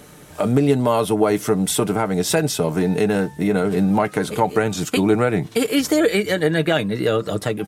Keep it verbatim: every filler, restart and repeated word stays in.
a million miles away from sort of having a sense of in, in a, you know, in my case, a comprehensive school it, in Reading. Is there, and again, I'll, I'll take